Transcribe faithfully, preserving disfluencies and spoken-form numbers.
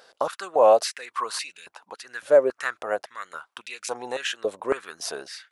Afterwards they proceeded, but in a very temperate manner, to the examination of grievances.